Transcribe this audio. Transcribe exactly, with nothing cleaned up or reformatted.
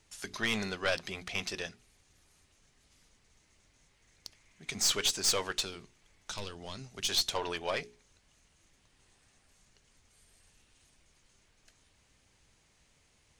with the green and the red being painted in. We can switch this over to color one, which is totally white.